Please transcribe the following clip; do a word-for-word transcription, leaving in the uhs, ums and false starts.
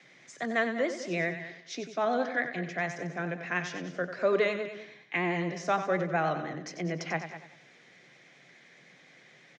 And then this year, she followed her interest and found a passion for coding and software development in the tech